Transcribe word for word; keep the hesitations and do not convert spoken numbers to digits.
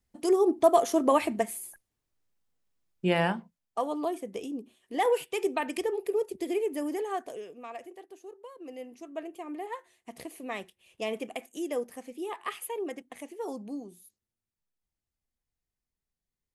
قلت لهم طبق شوربه واحد بس. يا اه والله صدقيني. لا واحتاجت بعد كده ممكن وانت بتغلي تزودي لها ط- معلقتين ثلاثه شوربه من الشوربه اللي انت عاملاها، هتخف معاكي. يعني تبقى تقيله وتخففيها احسن ما تبقى خفيفه وتبوظ.